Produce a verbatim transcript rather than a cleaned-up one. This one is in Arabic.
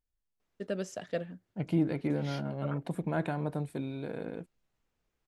شتا بس اخرها. اكيد اكيد، انا انا متفق معاك عامه في ال-